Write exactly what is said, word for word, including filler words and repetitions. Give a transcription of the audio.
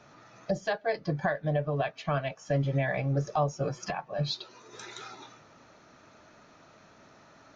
A separate Department of Electronics Engineering was also established.